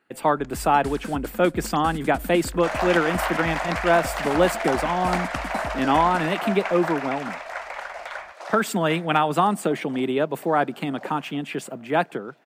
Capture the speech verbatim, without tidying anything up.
It's hard to decide which one to focus on. You've got Facebook, Twitter, Instagram, Pinterest. The list goes on and on, and it can get overwhelming. Personally, when I was on social media, before I became a conscientious objector,